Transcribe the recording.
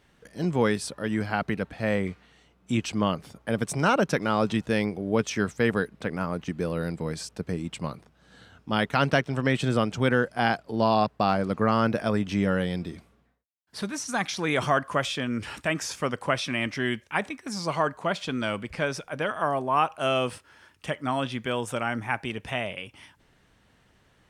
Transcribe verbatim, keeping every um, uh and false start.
invoice are you happy to pay each month? And if it's not a technology thing, what's your favorite technology bill or invoice to pay each month? My contact information is on Twitter at Law by Legrand, L E G R A N D. So this is actually a hard question. Thanks for the question, Andrew. I think this is a hard question, though, because there are a lot of technology bills that I'm happy to pay.